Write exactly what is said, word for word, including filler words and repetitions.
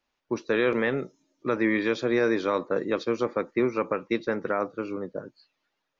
Posteriorment, la divisió seria dissolta i els seus efectius repartits entre altres unitats.